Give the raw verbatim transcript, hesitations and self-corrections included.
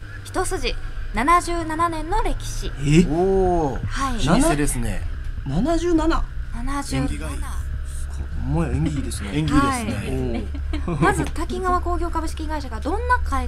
一筋ななじゅうななねんの歴史。えおー、はい、老舗ですね。ななじゅうなな ななじゅうななもう演技いいですね。演技いいですね。まず滝川工業株式会社がどんな会